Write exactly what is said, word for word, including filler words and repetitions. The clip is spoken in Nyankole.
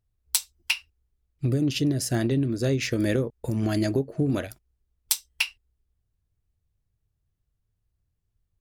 Mbwenu shi na Sande nimuza ah'ishomero omu mwanya gw'okuhuumura?